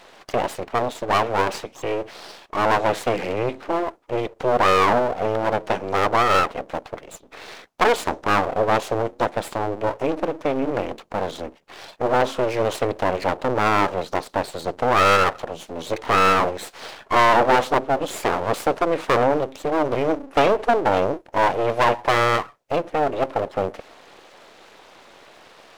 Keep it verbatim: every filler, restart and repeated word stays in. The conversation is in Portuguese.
que assim, consular um acha que ela vai ser rica e plural em uma determinada área para turismo. Para São Paulo, eu gosto muito da questão do entretenimento, por exemplo. Eu gosto de um cemitério de automóveis, das peças de teatros, musicais. Uh, eu gosto da produção. Você está me falando que Londrina tem também, uh, e vai estar, em teoria, pelo que eu entendi,